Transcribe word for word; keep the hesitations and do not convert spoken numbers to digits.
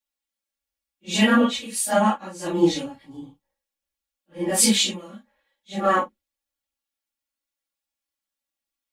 Žena mlčky vstala a zamířila k ní. Linda si všimla, že má